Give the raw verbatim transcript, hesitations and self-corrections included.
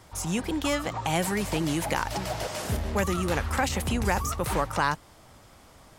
so you can give everything you've got. Whether you want to crush a few reps before class